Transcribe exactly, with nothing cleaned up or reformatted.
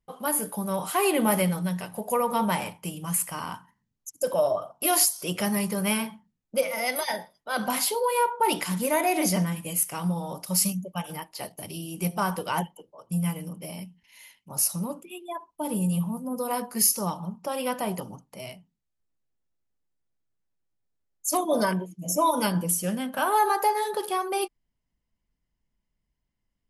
まずこの入るまでのなんか心構えって言いますか。ちょっとこう、よしっていかないとね。で、まあ、まあ場所もやっぱり限られるじゃないですか。もう都心とかになっちゃったり、デパートがあるとこになるので。もうその点やっぱり日本のドラッグストア本当ありがたいと思って。そうなんですね。そうなんですよ。なんか、ああ、またなんかキャンメイ